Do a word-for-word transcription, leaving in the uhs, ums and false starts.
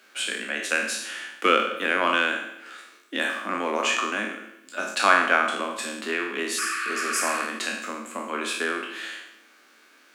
absolutely made sense. But, you know, on a yeah, on a more logical note, uh, tying down to a long-term deal is, is a sign of intent from, from Huddersfield.